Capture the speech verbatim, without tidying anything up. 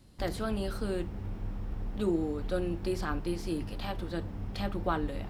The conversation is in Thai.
แต่ช่วงนี้คืออยู่จนตีสามตีสี่แทบทุกจะแทบทุกวันเลย